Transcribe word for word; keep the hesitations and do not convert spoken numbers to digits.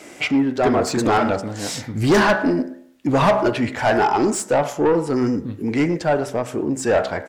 Schmiede damals genau, genannt. Anders, ne? Ja. Wir hatten überhaupt natürlich keine Angst davor, sondern mhm. im Gegenteil, das war für uns sehr attraktiv.